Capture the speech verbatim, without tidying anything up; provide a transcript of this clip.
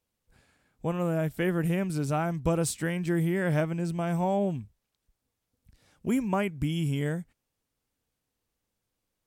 One of my favorite hymns is I'm but a stranger here, heaven is my home. We might be here